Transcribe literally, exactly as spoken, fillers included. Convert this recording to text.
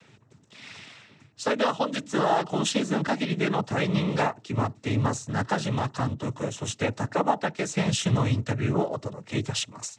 それでは本日は今シーズン限りでの退任が決まっています中島監督、そして高畠選手のインタビューをお届けいたします。